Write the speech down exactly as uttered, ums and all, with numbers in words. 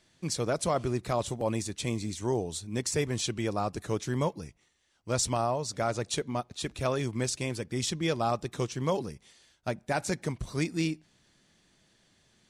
So that's why I believe college football needs to change these rules. Nick Saban should be allowed to coach remotely. Les Miles, guys like Chip Chip Kelly who've missed games, like they should be allowed to coach remotely. Like that's a completely